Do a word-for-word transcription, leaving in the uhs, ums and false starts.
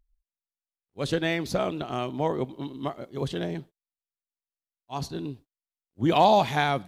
What's your name, son? Uh, More, what's your name? Austin. We all have